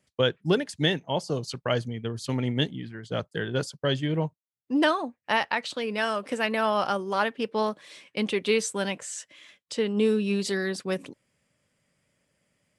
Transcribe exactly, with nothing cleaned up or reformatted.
But Linux Mint also surprised me. There were so many Mint users out there. Did that surprise you at all? No, uh, actually, no, because I know a lot of people introduce Linux to new users with